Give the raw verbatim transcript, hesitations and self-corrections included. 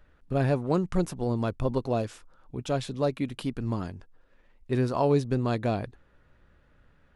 But I have one principle in my public life which I should like you to keep in mind. It has always been my guide.